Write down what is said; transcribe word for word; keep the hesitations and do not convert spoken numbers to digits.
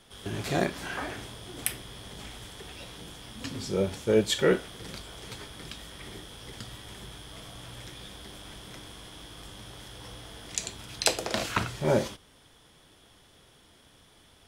Okay. This is the third screw. Okay.